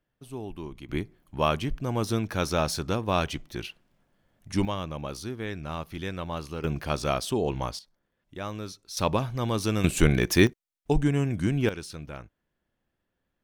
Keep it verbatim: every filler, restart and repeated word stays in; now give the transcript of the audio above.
olduğu gibi vacip namazın kazası da vaciptir. Cuma namazı ve nafile namazların kazası olmaz. Yalnız sabah namazının sünneti o günün gün yarısından